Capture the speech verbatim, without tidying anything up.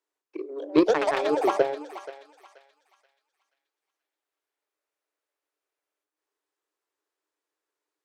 Biết hay hay thì xem.